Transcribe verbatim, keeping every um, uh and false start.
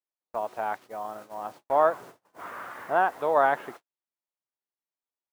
saw tacky on in the last part. And that door actually